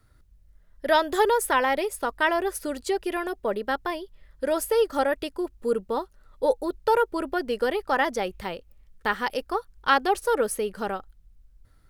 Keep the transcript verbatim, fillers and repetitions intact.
ରନ୍ଧନଶାଳାରେ ସକାଳର ସୂର୍ଯ୍ୟକିରଣ ପଡ଼ିବା ପାଇଁ ରୋଷେଇ ଘରଟିକୁ ପୂର୍ବ ଓ ଉତ୍ତର-ପୂର୍ବ ଦିଗରେ କରାଯାଇଥାଏ, ତାହା ଏକ ଆଦର୍ଶ ରୋଷେଇ ଘର ।